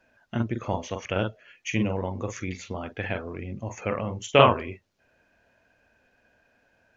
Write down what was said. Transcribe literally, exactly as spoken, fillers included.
and because of that, she no longer feels like the heroine of her own story.